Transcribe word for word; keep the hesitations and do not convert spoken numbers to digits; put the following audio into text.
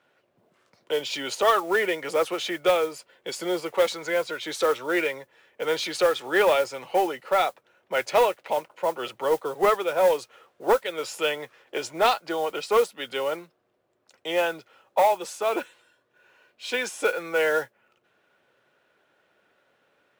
And she would start reading, because that's what she does. As soon as the question's answered, she starts reading, and then she starts realizing, holy crap, my teleprompter is broke, or whoever the hell is working this thing is not doing what they're supposed to be doing. And all of a sudden, she's sitting there